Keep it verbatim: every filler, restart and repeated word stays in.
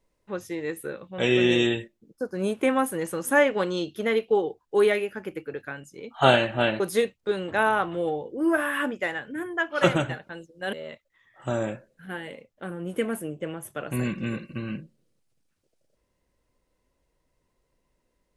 欲しいです。本当に。ええ、ちょっと似てますね。その最後にいきなりこう追い上げかけてくる感じ。はいはい。こうじゅっぷんがもう、うわーみたいな、なんだこれみたいな感じになる。はい。はい。あの、似てます、似てます、パラうんうサイトと。んうん。